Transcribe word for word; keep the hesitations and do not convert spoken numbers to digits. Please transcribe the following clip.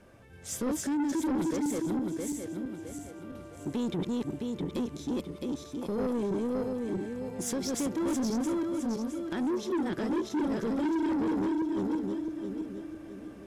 そうするのですのビルにビル駅公園そしてどうぞあの日があの日が